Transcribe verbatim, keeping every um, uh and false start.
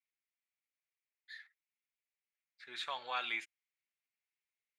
ชื่อช่องว่า ลิส